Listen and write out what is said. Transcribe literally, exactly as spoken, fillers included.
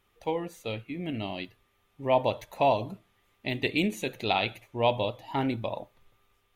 torso humanoid robot Cog and the insect-like robot Hannibal.